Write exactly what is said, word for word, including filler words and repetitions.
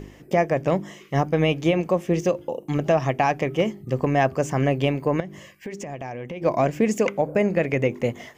क्या करता हूँ, यहाँ पे मैं गेम को फिर से मतलब हटा करके, देखो मैं आपका सामने गेम को मैं फिर से हटा रहा हूँ, ठीक है। और फिर से ओपन करके देखते हैं,